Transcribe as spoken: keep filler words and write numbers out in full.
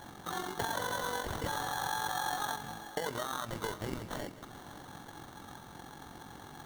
Olá, amigo ouvinte.